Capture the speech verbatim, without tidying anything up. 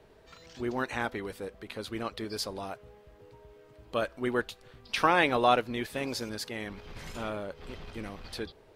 we weren't happy with it because we don't do this a lot. But we were t trying a lot of new things in this game, uh, you know, to